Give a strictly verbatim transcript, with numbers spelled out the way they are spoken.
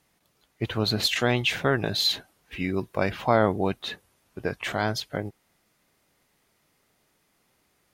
It was a strange furnace, fueled by firewood, with a transparent